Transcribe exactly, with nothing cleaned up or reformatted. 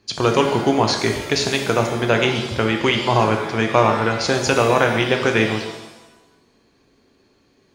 siis pole tolku kummaski, kes on ikka tahtnud midagi ehitada või puid maha võtta või kaevandada, see on seda varem või hiljem ka teinud.